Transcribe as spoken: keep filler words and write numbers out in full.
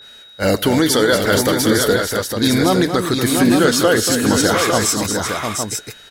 Uh, Tornvik sa ju rätt hästar. Innan nittonhundrasjuttiofyra i Sverige så skulle man säga hans.